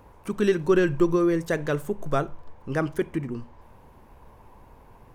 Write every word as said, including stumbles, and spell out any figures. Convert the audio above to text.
cukalel gorel dogowel caggal fukk bal ngam fettude ɗum